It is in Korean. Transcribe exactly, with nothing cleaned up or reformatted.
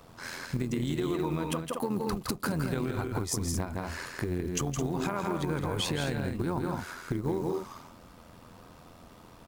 근데 이제 이력을 보면 조금 독특한 이력을 갖고 있습니다. 그 조부 할아버지가 러시아인이고요. 그리고